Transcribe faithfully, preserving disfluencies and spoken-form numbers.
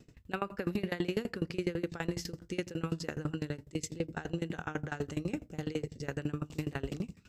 नमक कम ही डालिएगा, क्योंकि जब ये पानी सूखती है तो नमक ज़्यादा होने लगती है, इसलिए बाद में और डाल देंगे, पहले ज़्यादा नमक नहीं डालेंगे।